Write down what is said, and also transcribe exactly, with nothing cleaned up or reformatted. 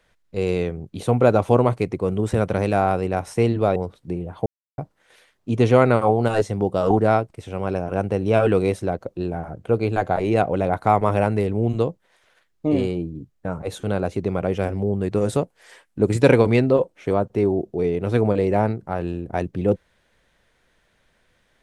em, y son plataformas que te conducen a través de la, de la selva, digamos, de la jungla, y te llevan a una desembocadura que se llama la Garganta del Diablo, que es la, ca- la- creo que es la caída o la cascada más grande del mundo. Mm. eh, y nada, es una de las siete maravillas del mundo y todo eso. Lo que sí te recomiendo, llévate, u- eh, no sé cómo le dirán al, al piloto